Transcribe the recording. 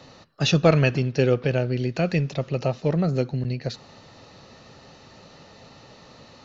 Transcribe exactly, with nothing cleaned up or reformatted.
Això permet interoperabilitat entre plataformes de comunicació.